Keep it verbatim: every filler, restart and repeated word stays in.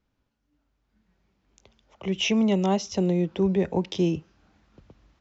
включи мне настя на ютубе окей